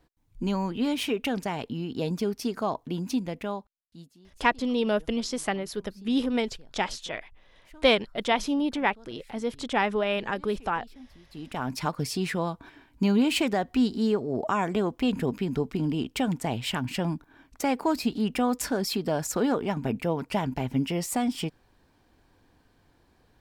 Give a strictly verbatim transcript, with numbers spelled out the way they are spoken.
纽约市正在与研究机构、邻近的州以及 Captain Nemo finished his sentence with a vehement gesture. Then, addressing me directly, as if to drive away an ugly thought, 局长乔可西说，纽约市的 B 一五二六 变种病毒病例正在上升，在过去一周测序的所有样本中占 百分之三十。